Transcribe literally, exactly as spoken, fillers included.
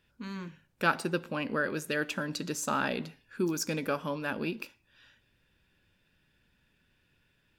mm. got to the point where it was their turn to decide who was going to go home that week.